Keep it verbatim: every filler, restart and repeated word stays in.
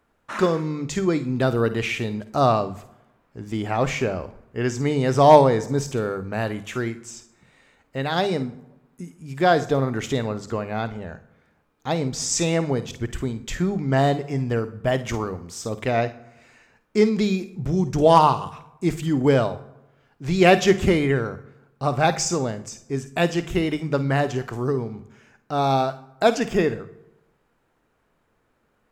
Welcome to another edition of The House Show. It is me, as always, Mister Matty Treats. And I am, you guys don't understand what is going on here. I am sandwiched between two men in their bedrooms, okay? In the boudoir, if you will. The educator of excellence is educating the magic room. Uh, educator,